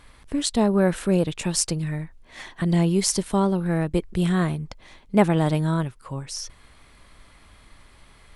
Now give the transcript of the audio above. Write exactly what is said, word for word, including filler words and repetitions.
First I were afraid of trusting her, and I used to follow her a bit behind, never letting on, of course.